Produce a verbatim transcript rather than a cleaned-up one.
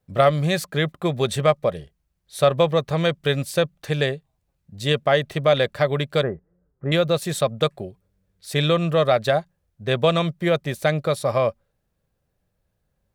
ବ୍ରାହ୍ମୀ ସ୍କ୍ରିପ୍ଟକୁ ବୁଝିବା ପରେ, ସର୍ବପ୍ରଥମେ ପ୍ରିନ୍ସେପ୍ ଥିଲେ ଯିଏ ପାଇଥିବା ଲେଖାଗୁଡ଼ିକରେ ପ୍ରିୟଦସୀ ଶବ୍ଦକୁ ସିଲୋନ୍‌ର ରାଜା ଦେବନମ୍ପିୟ ତିସାଙ୍କ ସହ